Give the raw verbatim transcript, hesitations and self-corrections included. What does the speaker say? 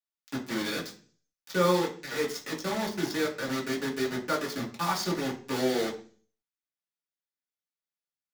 to do this. So it's it's almost as if I mean they, they, they've got this impossible goal